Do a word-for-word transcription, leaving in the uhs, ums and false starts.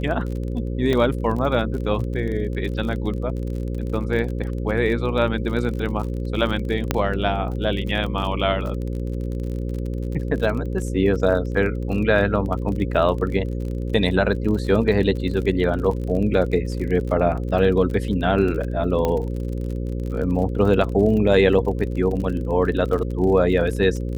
y de igual forma realmente todos te, te echan la culpa. Entonces después de eso realmente me centré más solamente en jugar la, la línea de mago, la verdad. Realmente sí, o sea, ser jungla es lo más complicado porque tenés la retribución, que es el hechizo que llevan los jungla, que sirve para dar el golpe final a los monstruos de la jungla y a los objetivos como el lord y la tortuga, y a veces